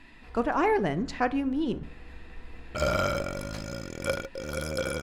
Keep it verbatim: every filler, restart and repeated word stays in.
Go to Ireland? How do you mean? Uh, uh,